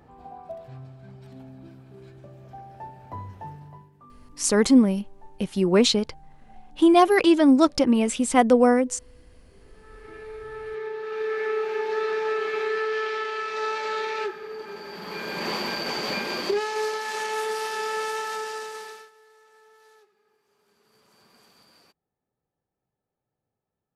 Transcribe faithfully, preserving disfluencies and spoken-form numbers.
Certainly, if you wish it. He never even looked at me as he said the words.